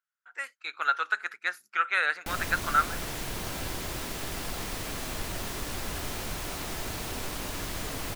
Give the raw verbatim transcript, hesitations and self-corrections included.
Que con la torta que te quedas, creo que de vez en cuando te quedas con hambre.